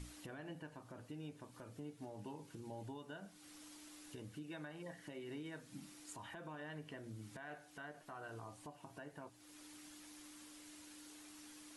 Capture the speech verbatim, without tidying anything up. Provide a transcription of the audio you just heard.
كمان انت فكرتني فكرتني في موضوع في الموضوع ده. كان في جمعية خيرية صاحبها يعني كان بعت بعت على الصفحة بتاعتها